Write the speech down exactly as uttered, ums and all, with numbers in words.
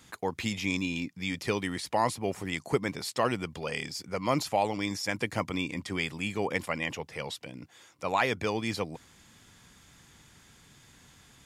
or P G and E, the utility responsible for the equipment that started the blaze, the months following sent the company into a legal and financial tailspin. The liabilities alone